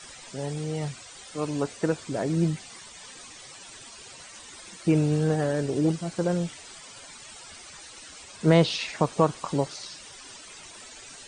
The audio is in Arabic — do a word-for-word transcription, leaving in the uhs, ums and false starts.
يعني يلا كده في العيد ممكن نقول مثلا. ماشي فكرت خلاص.